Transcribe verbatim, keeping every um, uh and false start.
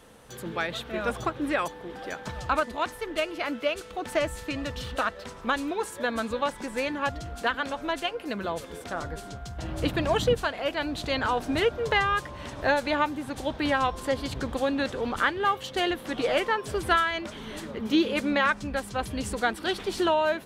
Zum Beispiel. Ja. Das konnten sie auch gut, ja. Aber trotzdem denke ich, ein Denkprozess findet statt. Man muss, wenn man sowas gesehen hat, daran nochmal denken im Laufe des Tages. Ich bin Uschi von Eltern stehen auf Miltenberg. Wir haben diese Gruppe hier hauptsächlich gegründet, um Anlaufstelle für die Eltern zu sein, die eben merken, dass was nicht so ganz richtig läuft